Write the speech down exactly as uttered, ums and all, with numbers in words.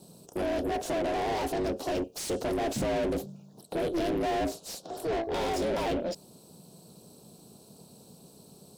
Great Metroid at all. I've only played Super Metroid. Great game though. Um, like,